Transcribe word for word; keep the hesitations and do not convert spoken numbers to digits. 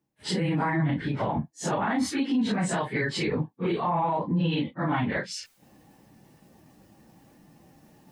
to the environment, people. So I'm speaking to myself here too. We all need reminders.